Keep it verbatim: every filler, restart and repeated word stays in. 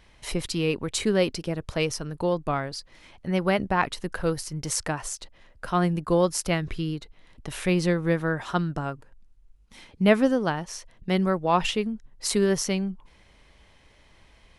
fifty-eight were too late to get a place on the gold bars, and they went back to the coast in disgust, calling the gold stampede the Fraser River humbug. Nevertheless, men were washing, sluicing,